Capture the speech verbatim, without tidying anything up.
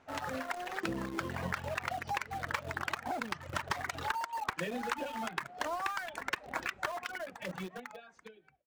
Ladies and gentlemen, if you think that's good.